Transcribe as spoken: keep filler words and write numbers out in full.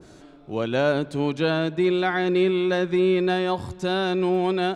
ولا تجادل عن الذين يختانون